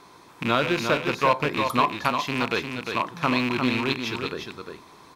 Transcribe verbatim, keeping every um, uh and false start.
Notice that the dropper is not touching the beak, it's not coming within reach of the beak.